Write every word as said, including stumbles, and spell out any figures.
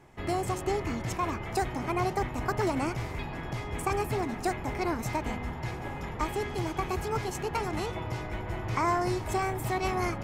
閉鎖していた位置からちょっと離れとったことやな。探すのにちょっと苦労したで。焦ってまた立ちごけしてたよね。葵ちゃん、それは